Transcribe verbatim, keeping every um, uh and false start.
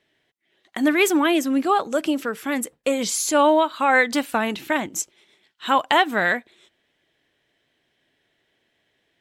And the reason why is when we go out looking for friends, it is so hard to find friends. However,